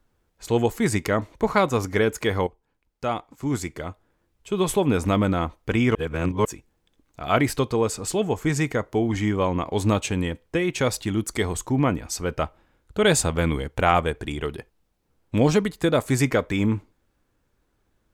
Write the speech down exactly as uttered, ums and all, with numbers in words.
Slovo fyzika pochádza z gréckeho ta fyzika, čo doslovne znamená prírodné veci. A Aristoteles slovo fyzika používal na označenie tej časti ľudského skúmania sveta, ktoré sa venuje práve prírode. Môže byť teda fyzika tým,